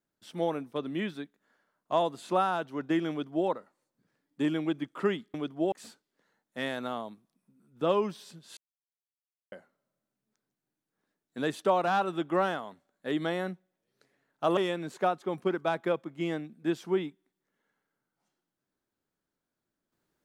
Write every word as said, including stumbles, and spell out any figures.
this morning for the music, all the slides were dealing with water, dealing with the creek, with walks, and um, those, and they start out of the ground. Amen. I lay in, and Scott's going to put it back up again this week.